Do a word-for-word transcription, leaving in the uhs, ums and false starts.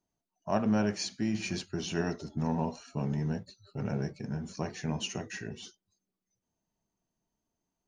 Automatic speech is preserved with normal phonemic, phonetic, and inflectional structures.